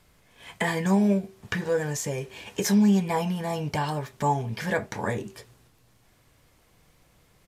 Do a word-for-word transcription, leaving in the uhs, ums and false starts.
And I know people are going to say, it's only a ninety-nine dollar phone. Give it a break.